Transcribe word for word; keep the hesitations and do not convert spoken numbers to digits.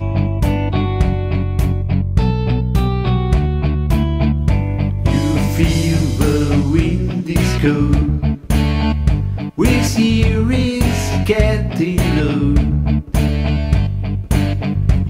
Feel the wind is cold, with you is getting low.